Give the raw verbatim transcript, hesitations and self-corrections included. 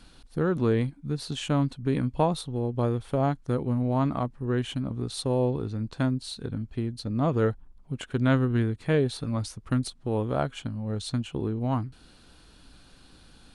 Thirdly, this is shown to be impossible by the fact that when one operation of the soul is intense, it impedes another, which could never be the case unless the principle of action were essentially one.